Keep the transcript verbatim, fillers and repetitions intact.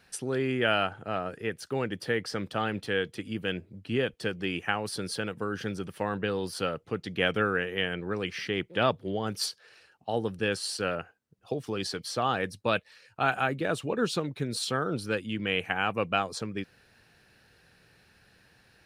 Honestly, uh, uh, it's going to take some time to to even get to the House and Senate versions of the farm bills uh, put together and really shaped up once all of this uh, hopefully subsides. But I, I guess what are some concerns that you may have about some of these